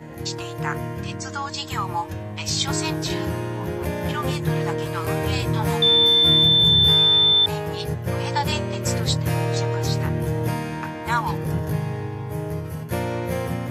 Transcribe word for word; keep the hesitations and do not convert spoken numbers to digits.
していた鉄道事業も別所線じゅうごキロメートルだけの運営となり、年に上田電鉄として本社化した。なお